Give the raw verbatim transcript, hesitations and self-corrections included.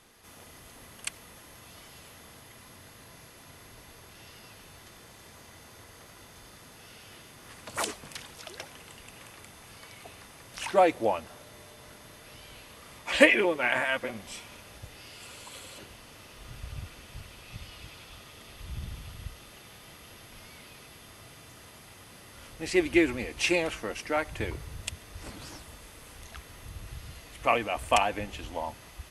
Strike one. I hate it when that happens. Let's see if he gives me a chance for a strike two. It's probably about five inches long.